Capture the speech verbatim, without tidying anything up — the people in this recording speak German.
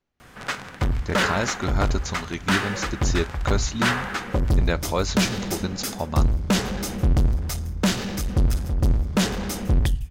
Der Kreis gehörte zum Regierungsbezirk Köslin in der preußischen Provinz Pommern.